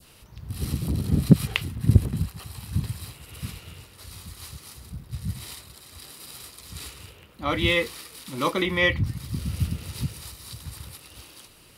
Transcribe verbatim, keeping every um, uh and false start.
और ये locally made